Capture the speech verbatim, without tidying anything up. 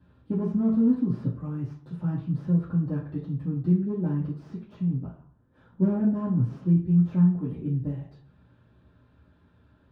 He was not a little surprised to find himself conducted into a dimly lighted sick chamber, where a man was sleeping tranquilly in bed.